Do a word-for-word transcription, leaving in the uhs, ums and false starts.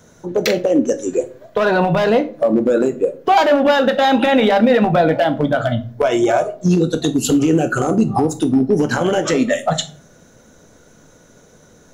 पता टाइम क्या थी क्या तोरे का मोबाइल है हां मोबाइल है तोरे मोबाइल दे टाइम क्या नहीं यार मेरे मोबाइल दे टाइम पुछदा खणी भाई यार ई तो ते कुछ समझे ना खणा भी गुफ्तगू को वठावना चाहिए अच्छा